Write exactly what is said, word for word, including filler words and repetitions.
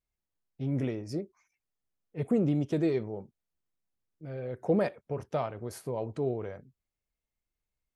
inglesi, e quindi mi chiedevo eh, com'è portare questo autore